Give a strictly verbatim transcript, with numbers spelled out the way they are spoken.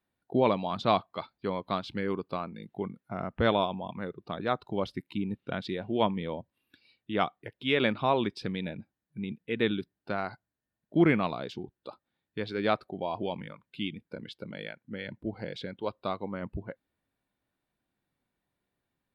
kuolemaan saakka, jonka kanssa me joudutaan niin kuin, ää, pelaamaan, me joudutaan jatkuvasti kiinnittämään siihen huomioon. Ja, ja kielen hallitseminen niin edellyttää kurinalaisuutta ja sitä jatkuvaa huomion kiinnittämistä meidän, meidän puheeseen. Tuottaako meidän puhe